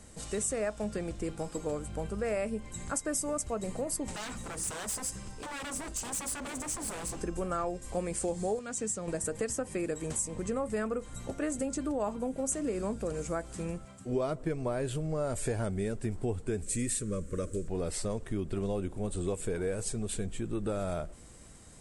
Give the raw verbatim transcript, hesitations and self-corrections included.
t c e ponto m t ponto gov ponto b r, as pessoas podem consultar processos e ler as notícias sobre as decisões do tribunal. Como informou na sessão desta terça-feira, vinte e cinco de novembro, o presidente do órgão, conselheiro Antônio Joaquim. O A P é mais uma ferramenta importantíssima para a população que o Tribunal de Contas oferece no sentido da